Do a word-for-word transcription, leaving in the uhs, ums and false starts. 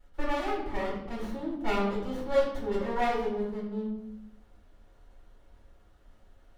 From my input, I soon found a display tool arriving within the